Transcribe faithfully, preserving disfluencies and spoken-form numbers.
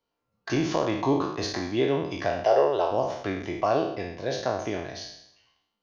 Clifford y Cook escribieron y cantaron la voz principal en tres canciones.